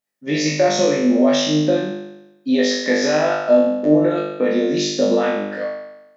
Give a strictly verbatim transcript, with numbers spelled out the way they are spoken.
Visità sovint Washington i es casà amb una periodista blanca.